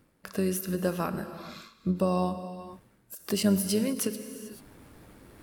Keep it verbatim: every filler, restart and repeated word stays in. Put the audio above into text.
jak to jest wydawane. Bo w tysiąc dziewięćset